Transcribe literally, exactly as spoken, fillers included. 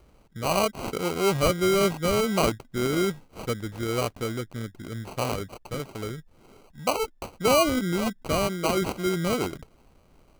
Not so heavy as they might be, said the Jew after looking at the inside carefully, but very neat and nicely made.